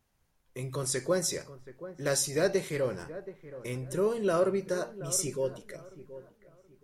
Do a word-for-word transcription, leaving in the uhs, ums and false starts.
En consecuencia, la ciudad de Gerona entró en la órbita visigótica.